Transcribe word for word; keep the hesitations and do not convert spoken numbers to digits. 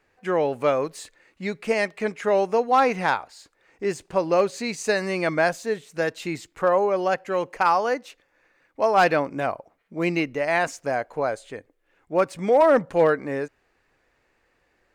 federal votes, you can't control the White House. Is Pelosi sending a message that she's pro-electoral college? Well, I don't know. We need to ask that question. What's more important is